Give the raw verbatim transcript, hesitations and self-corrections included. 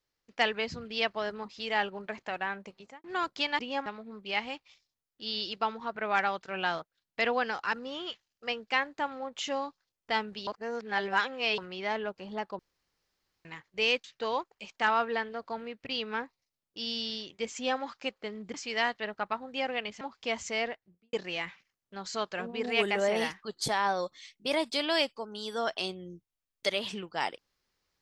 Tal vez un día podemos ir a algún restaurante, quizás no, aquí en Haríamos damos un viaje y, y vamos a probar a otro lado. Pero bueno, a mí me encanta mucho también de Donalbán y comida, lo que es la comida. De hecho, estaba hablando con mi prima y decíamos que tendría ciudad, pero capaz un día organizamos que hacer birria, nosotros, birria Uh, lo he casera. escuchado. Vieras, yo lo he comido en tres lugares.